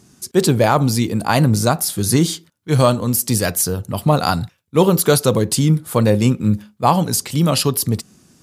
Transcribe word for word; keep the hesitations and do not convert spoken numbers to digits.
Bitte werben Sie in einem Satz für sich. Wir hören uns die Sätze nochmal an. Lorenz Göster-Beutin von der Linken. Warum ist Klimaschutz mit